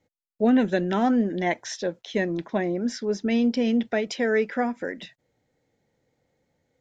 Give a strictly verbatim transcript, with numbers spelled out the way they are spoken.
One of the non-next of kin claims was maintained by Terry Crawford.